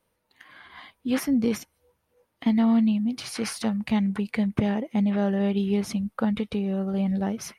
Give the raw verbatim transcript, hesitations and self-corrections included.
Using this anonymity system can be compared and evaluated using quantitative linear lists.